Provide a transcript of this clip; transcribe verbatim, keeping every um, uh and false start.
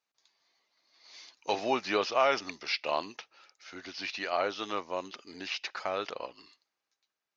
Obwohl sie aus Eisen bestand, fühlte sich die eiserne Wand nicht kalt an.